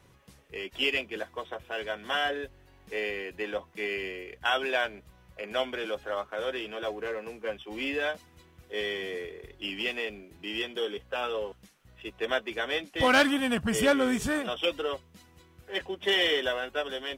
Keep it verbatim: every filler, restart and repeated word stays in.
eh, quieren que las cosas salgan mal, eh, de los que hablan en nombre de los trabajadores y no laburaron nunca en su vida, eh, y vienen viviendo el Estado sistemáticamente. ¿Por alguien en especial eh, lo dice? Nosotros, escuché lamentablemente